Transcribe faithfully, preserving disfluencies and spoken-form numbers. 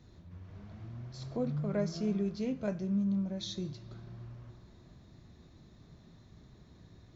сколько в россии людей под именем рашидик